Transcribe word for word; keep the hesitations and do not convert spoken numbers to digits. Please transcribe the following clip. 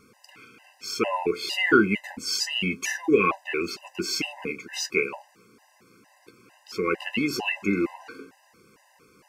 So here you can see two octaves of the C major scale. So I can easily do